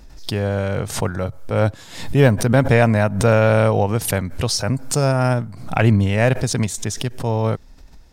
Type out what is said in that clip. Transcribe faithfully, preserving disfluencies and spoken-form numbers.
forløpet. De venter B N P ned over fem prosent. Er de mer pessimistiske på